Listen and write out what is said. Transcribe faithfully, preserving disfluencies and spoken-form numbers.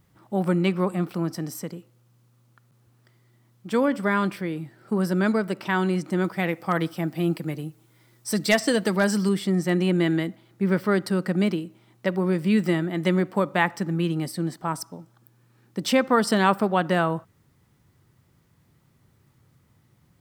over Negro influence in the city. George Roundtree, who was a member of the county's Democratic Party campaign committee, suggested that the resolutions and the amendment be referred to a committee that will review them and then report back to the meeting as soon as possible. The chairperson, Alfred Waddell,